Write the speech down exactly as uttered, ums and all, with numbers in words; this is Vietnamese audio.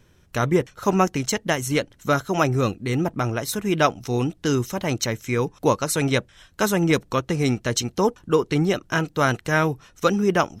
Cá biệt không mang tính chất đại diện và không ảnh hưởng đến mặt bằng lãi suất huy động vốn từ phát hành trái phiếu của các doanh nghiệp. Các doanh nghiệp có tình hình tài chính tốt, độ tín nhiệm an toàn cao vẫn huy động